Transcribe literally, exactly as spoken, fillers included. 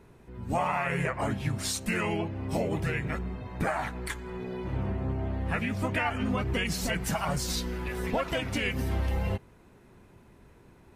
Why are you still holding back? Have you forgotten what they said to us? What they did?